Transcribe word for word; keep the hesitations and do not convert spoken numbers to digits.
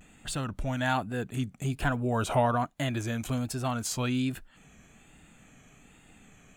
or so to point out that he, he kind of wore his heart on, and his influences on his sleeve.